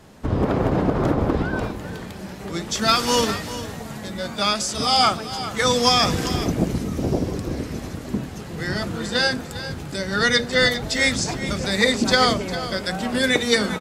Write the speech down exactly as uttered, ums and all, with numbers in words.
We traveled in the Dar es Salaam, Gilwa. We represent the hereditary chiefs of the Hijau and the community of